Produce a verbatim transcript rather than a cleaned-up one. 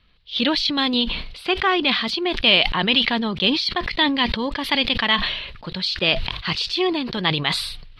広島に世界で初めてアメリカの原子爆弾が投下されてから今年ではちじゅうねんとなります。